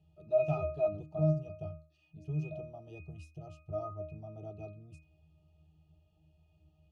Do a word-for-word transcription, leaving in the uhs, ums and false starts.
Nadzór tak, organów dokładnie państwa. Tak. Tu, że tam mamy jakąś straż prawa, tu mamy Radę Administracji.